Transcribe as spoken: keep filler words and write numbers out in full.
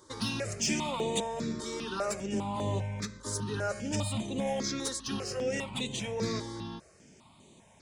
Девчонки давно спят, но сомкнувшись чужое плечо.